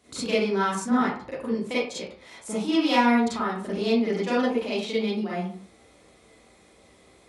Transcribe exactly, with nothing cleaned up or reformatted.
to get in last night, but couldn't fetch it. So here we are in time for the end of the jollification anyway.